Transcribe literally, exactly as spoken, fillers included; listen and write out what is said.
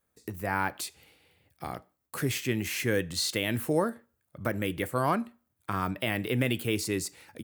that uh, Christians should stand for, but may differ on. Um, and in many cases,